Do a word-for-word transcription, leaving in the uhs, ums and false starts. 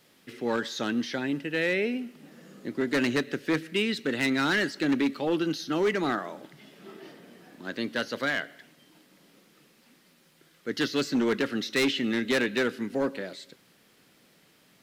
For sunshine today. I think we're going to hit the fifties, but hang on, it's going to be cold and snowy tomorrow. I think that's a fact. But just listen to a different station and get a different forecast.